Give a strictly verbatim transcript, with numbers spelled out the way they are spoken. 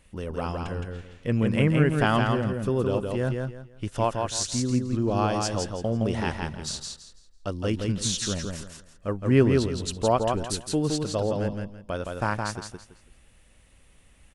lay around her, and when Amory found her in Philadelphia, he thought her steely blue eyes held only happiness, a latent strength, a realism was brought to its fullest development by the facts that